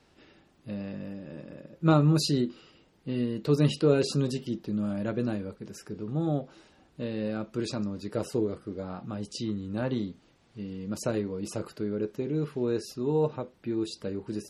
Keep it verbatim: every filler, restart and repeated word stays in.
えー、まあもし、えー、当然人は死ぬ時期っていうのは選べないわけですけども、えー、アップル社の時価総額が、まあ、いちいになり、えーまあ、最後遺作と言われている フォーエス を発表した翌日